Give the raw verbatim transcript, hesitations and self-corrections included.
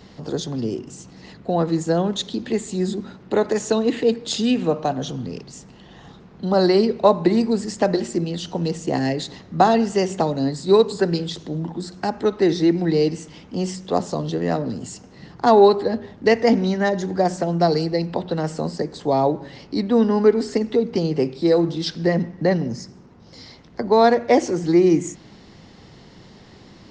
contra as mulheres, com a visão de que é preciso proteção efetiva para as mulheres. Uma lei obriga os estabelecimentos comerciais, bares e restaurantes e outros ambientes públicos a proteger mulheres em situação de violência. A outra determina a divulgação da lei da importunação sexual e do número cento e oitenta, que é o disco de denúncia. Agora, essas leis